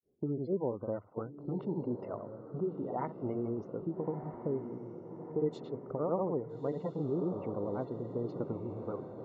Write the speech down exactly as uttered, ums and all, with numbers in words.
He was able, therefore, to mention detail, give the act names of people and places, which, if put earlier, might have been moved into the lives of the those for whom he wrote.